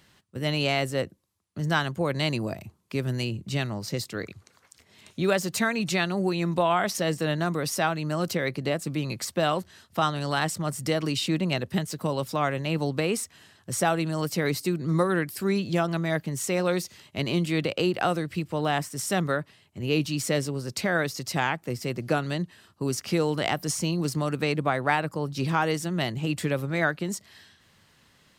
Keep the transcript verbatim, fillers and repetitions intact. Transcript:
But then he adds that it's not important anyway, given the general's history. U S Attorney General William Barr says that a number of Saudi military cadets are being expelled following last month's deadly shooting at a Pensacola, Florida naval base. A Saudi military student murdered three young American sailors and injured eight other people last December. And the A G says it was a terrorist attack. They say the gunman who was killed at the scene was motivated by radical jihadism and hatred of Americans.